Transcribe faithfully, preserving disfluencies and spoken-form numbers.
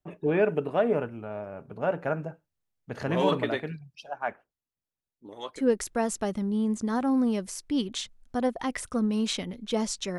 السوفت وير بتغير ال... بتغير الكلام ده، بتخليه ما هو نورمال كده ك- اكنه مش اي حاجه. ما هو كده To express by the means not only of speech, but of exclamation, gesture,